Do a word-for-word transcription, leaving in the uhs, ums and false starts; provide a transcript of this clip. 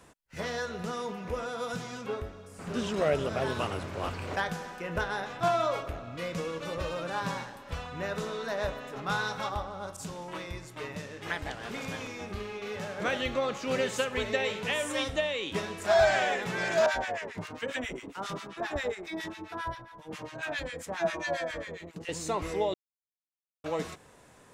Hello world, you look so this is where I live. I live on his block. Back in my old neighborhood, I never left. My heart's always been here. Imagine going through this every day, every day. Hey, hey, hey, hey. There's some flaws. Work.